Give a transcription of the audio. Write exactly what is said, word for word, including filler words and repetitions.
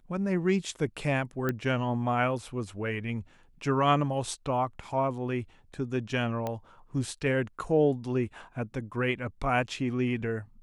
When they reached the camp where General Miles was waiting, Geronimo stalked haughtily to the general, who stared coldly at the great Apache leader.